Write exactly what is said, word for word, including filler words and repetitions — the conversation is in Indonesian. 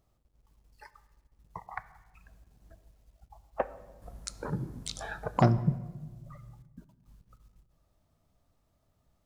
Kon